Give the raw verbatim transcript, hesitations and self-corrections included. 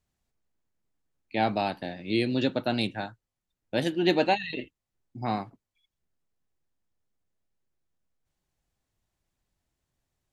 क्या बात है, ये मुझे पता नहीं था। वैसे तुझे पता है। हाँ।